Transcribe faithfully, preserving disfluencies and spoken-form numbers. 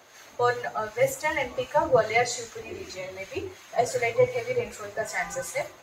और western MP का Gwalior Shivpuri reason में भी आइसोलेटेड हेवी रेनफॉल का चांसेस है।